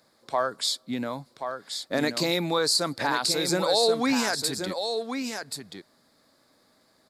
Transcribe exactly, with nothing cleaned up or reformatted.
Parks, you know, parks, and it know. came with some passes, and, and all we had to do, and all we had to do.